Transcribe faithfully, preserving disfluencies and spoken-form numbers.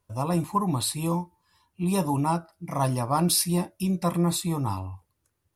de la informació li ha donat rellevància internacional.